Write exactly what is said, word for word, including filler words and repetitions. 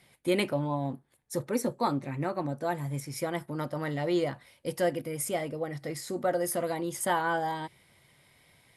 tiene como sus pros y sus contras, ¿no? Como todas las decisiones que uno toma en la vida. Esto de que te decía, de que, bueno, estoy súper desorganizada,